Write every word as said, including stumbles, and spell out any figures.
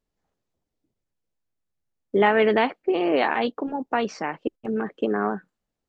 La verdad es que hay como paisajes más que nada.